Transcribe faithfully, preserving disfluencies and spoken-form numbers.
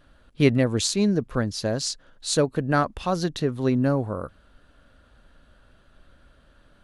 He had never seen the princess, so could not positively know her.